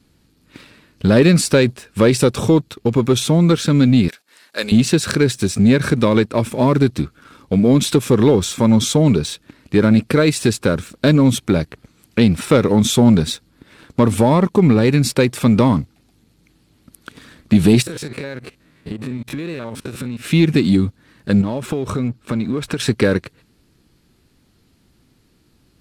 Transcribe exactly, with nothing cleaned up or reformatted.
Lydenstyd wys dat God op 'n besonderse manier in Jesus Christus neergedaal het af aarde toe, om ons te verlos van ons sondes, deur aan die kruis te sterf in ons plek en vir ons sondes. Maar waar kom lydenstyd vandaan? Die Westerse kerk het in die tweede helfte van die vierde eeu in navolging van die Oosterse kerk